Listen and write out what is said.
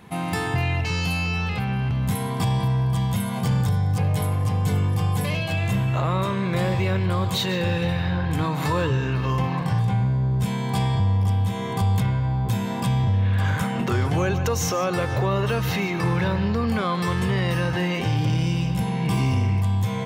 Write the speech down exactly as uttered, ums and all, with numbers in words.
A medianoche no vuelvo, doy vueltas a la cuadra figurando una manera de ir.